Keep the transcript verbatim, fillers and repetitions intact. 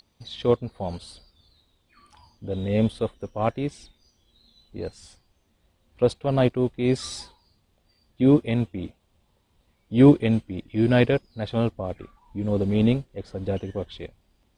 shortened forms. The names of the parties, yes. First one I took is U N P. U N P, United National Party. You know the meaning, Eksath Jathika Paksha.